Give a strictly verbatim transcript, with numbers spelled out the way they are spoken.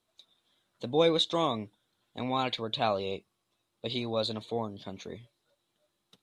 The boy was strong and wanted to retaliate, but he was in a foreign country.